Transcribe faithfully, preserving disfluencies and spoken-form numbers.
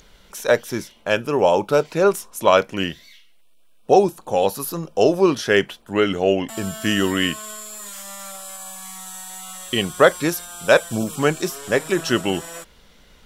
x-axis and the router tilts slightly. Both causes an oval-shaped drill hole in theory. In practice, that movement is negligible.